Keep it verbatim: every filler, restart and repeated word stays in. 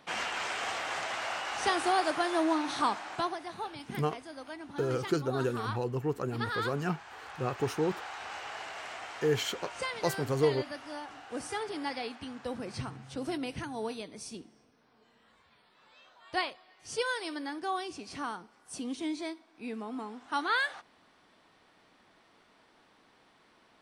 向所有的观众問好，包括在後面看台座的觀眾朋友們，közben nagyanyám haldoklott, anyámnak az anyja, rákos volt, és azt mondta az orvos... 我相信大家一定都會唱，除非沒看過我演的戲。對，希望你們能跟我一起唱《情深深雨濛濛》，好嗎？